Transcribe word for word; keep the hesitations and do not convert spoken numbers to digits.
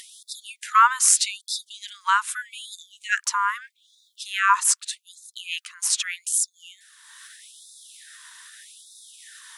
Can you promise to keep a little laugh for me that time? He asked with a constrained smile.